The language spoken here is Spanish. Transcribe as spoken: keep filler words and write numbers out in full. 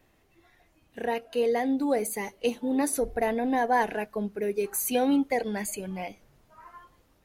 Raquel Andueza es una soprano navarra con proyección internacional.